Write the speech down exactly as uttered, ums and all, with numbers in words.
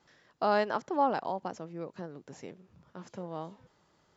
uh and after a while like all parts of Europe kind of look the same after a while